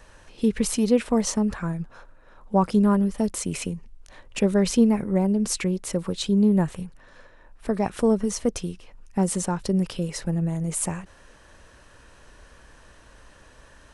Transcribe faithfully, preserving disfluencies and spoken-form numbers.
He proceeded for some time, walking on without ceasing, traversing at random streets of which he knew nothing, forgetful of his fatigue, as is often the case when a man is sad.